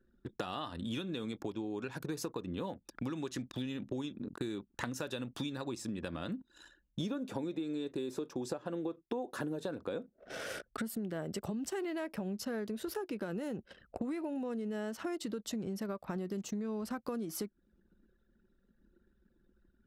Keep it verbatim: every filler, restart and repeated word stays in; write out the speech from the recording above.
있다. 이런 내용의 보도를 하기도 했었거든요. 물론 뭐 지금 부인, 보인, 그 당사자는 부인하고 있습니다만 이런 경위 등에 대해서 조사하는 것도 가능하지 않을까요? 그렇습니다. 이제 검찰이나 경찰 등 수사기관은 고위 공무원이나 사회 지도층 인사가 관여된 중요 사건이 있을